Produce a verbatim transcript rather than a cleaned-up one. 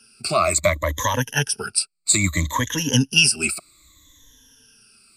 Supplies backed by product experts, so you can quickly and easily find